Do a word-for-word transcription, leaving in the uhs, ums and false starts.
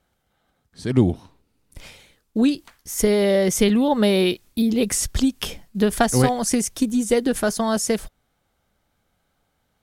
C'est lourd. Oui, c'est, c'est lourd, mais il explique de façon... Oui. C'est ce qu'il disait de façon assez...